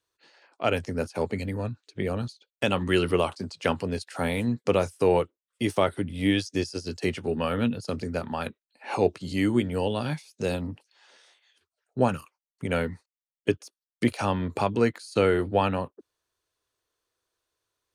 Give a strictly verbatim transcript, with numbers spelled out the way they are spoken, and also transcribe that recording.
I don't think that's helping anyone, to be honest. And I'm really reluctant to jump on this train. But I thought if I could use this as a teachable moment and something that might help you in your life, then why not? You know, it's become public, so why not